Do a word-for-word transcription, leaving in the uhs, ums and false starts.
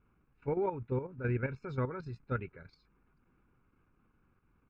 Fou autor de diverses obres històriques.